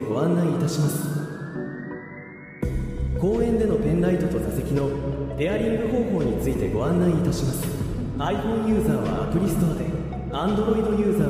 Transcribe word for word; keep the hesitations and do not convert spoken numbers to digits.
ご案内いたします。公園でのペンライトと座席のペアリング方法についてご案内いたします。 iPhone ユーザーはアプリストアで、 Android ユーザー